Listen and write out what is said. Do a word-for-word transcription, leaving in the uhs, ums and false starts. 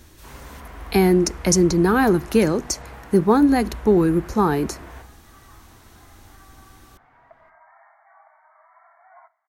And, as in denial of guilt, the one-legged boy replied,